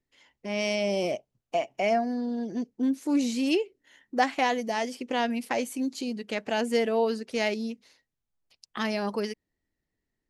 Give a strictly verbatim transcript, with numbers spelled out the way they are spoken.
É é é um um um fugir da realidade que pra mim faz sentido, que é prazeroso, que aí aí é uma coisa